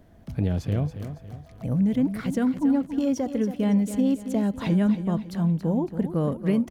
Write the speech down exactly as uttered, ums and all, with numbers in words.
안녕하세요. 네, 오늘은 가정폭력 피해자들을 위한 세입자 관련법 정보 그리고 렌트